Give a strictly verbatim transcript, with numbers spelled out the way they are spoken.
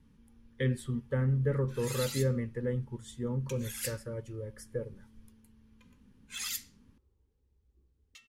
El sultán derrotó rápidamente la incursión con escasa ayuda externa.